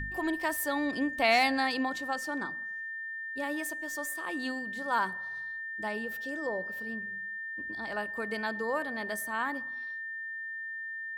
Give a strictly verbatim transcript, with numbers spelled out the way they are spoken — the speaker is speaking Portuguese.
comunicação interna e motivacional. E aí essa pessoa saiu de lá. Daí eu fiquei louca. Eu falei, ela é coordenadora, né, dessa área.